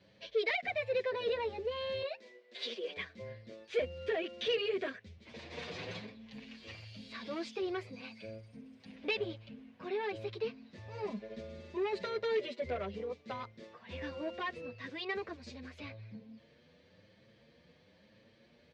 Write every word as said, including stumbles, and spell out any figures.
ひどいことする子がいるわよね。綺麗だ、絶対綺麗だ。作動していますね。ベビー、これは遺跡で？うん、モンスター退治してたら拾った。これが大パーツの類なのかもしれません。